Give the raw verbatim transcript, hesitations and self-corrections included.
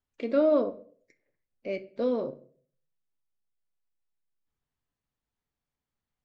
けど、えっと